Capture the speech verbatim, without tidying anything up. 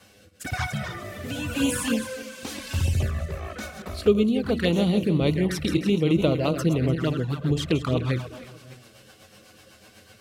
Slovenia का कहना है कि माइग्रेंट्स की इतनी बड़ी तादाद से निपटना बहुत मुश्किल काम है।